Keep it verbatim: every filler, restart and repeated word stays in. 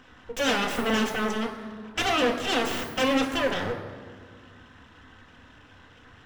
Dear civilized Rosie, I give you a kiss and a finger.